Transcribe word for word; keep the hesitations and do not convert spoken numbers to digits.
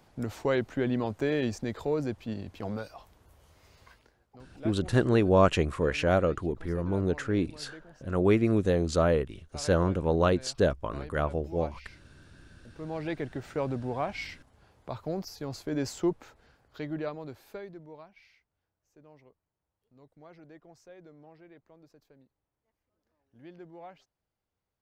Le foie est plus alimenté, il se nécrose et puis, et puis on meurt. He was intently watching for a shadow to appear among the trees and awaiting with anxiety the sound of a light step on the gravel walk. On peut manger quelques fleurs de bourrache. Par contre, si on se fait des soupes régulièrement de feuilles de bourrache, c'est dangereux. Donc moi, je déconseille de manger les plantes de cette famille. L'huile de bourrache,